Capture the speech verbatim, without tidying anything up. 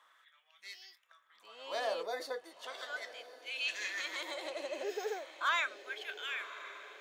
Where? Where's your teeth? Arm. Where's your arm?